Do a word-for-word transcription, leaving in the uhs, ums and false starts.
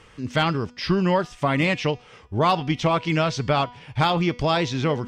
and founder of True North Financial. Rob will be talking to us about how he applies his over